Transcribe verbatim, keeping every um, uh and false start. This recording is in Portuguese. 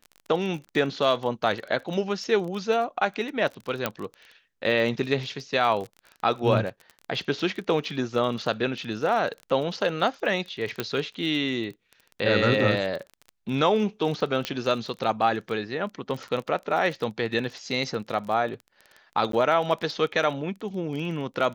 estão tendo sua vantagem. É como você usa aquele método. Por exemplo, é, inteligência artificial. Agora, hum. as pessoas que estão utilizando, sabendo utilizar, estão saindo na frente. As pessoas que é, é, não estão sabendo utilizar no seu trabalho, por exemplo, estão ficando para trás, estão perdendo eficiência no trabalho. Agora, uma pessoa que era muito ruim no trabalho,